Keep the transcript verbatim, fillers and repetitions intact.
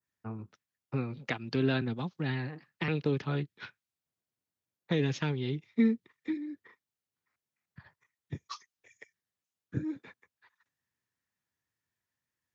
Ừm, ừm, cầm tôi lên rồi bóc ra ăn tôi thôi. Hay là sao vậy?